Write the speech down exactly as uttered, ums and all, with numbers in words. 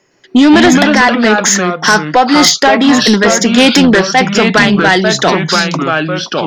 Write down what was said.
Numerous academics have published studies investigating the effects of buying value stocks.